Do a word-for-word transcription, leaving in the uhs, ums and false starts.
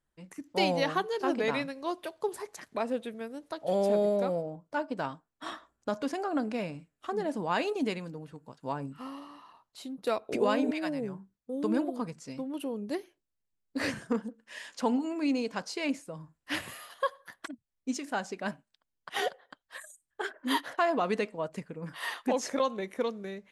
그때 이제 어, 하늘에서 딱이다. 내리는 거 조금 살짝 마셔주면은 딱 좋지 않을까? 어, 딱이다. 나 또 생각난 게 응. 하늘에서 와인이 내리면 너무 좋을 것 같아. 와인. 아, 진짜, 비- 와인 비가 오, 내려. 너무 오, 행복하겠지. 너무 좋은데? 전 국민이 다 취해 있어. 이십사 시간. 사회 마비될 것 같아, 그러면. 어, 그쵸? 그렇네, 그렇네.